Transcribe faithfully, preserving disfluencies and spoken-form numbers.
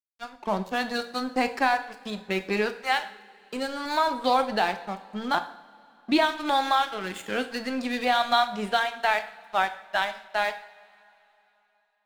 kontrol ediyorsun, tekrar bir feedback veriyorsun. Yani inanılmaz zor bir ders aslında. Bir yandan onlarla uğraşıyoruz. Dediğim gibi bir yandan design dersi var, ders ders